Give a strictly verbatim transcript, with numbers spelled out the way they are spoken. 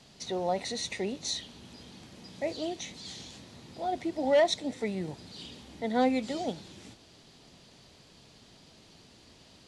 Still likes his treats. Right, Mooch? A lot of people were asking for you and how you're doing.